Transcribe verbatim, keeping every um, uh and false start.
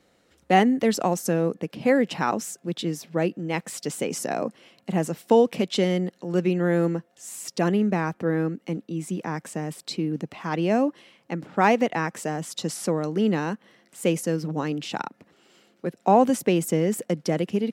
Then there's also the carriage house, which is right next to Say So. It has a full kitchen, living room, stunning bathroom, and easy access to the patio and private access to Sorellina, Say So's wine shop. With all the spaces, a dedicated